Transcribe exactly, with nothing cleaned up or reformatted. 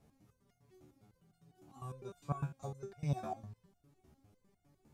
on the front of the panel.